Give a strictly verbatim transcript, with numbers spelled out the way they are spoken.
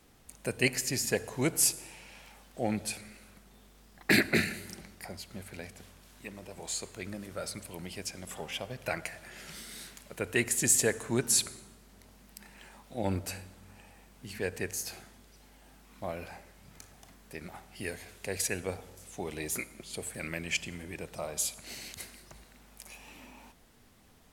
Der Text ist sehr kurz und kannst du mir vielleicht jemand ein Wasser bringen? Ich weiß nicht, warum ich jetzt einen Frosch habe. Danke. Der Text ist sehr kurz und ich werde jetzt mal den hier gleich selber vorlesen, sofern meine Stimme wieder da ist.